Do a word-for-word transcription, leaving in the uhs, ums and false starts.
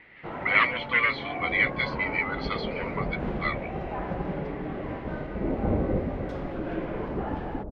Veamos todas sus variantes y diversas formas de jugarlo.